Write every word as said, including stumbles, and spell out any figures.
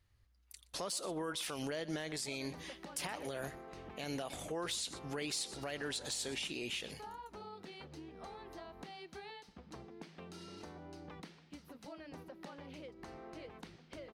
plus awards from Red Magazine, Tatler, and the Horse Race Writers Association.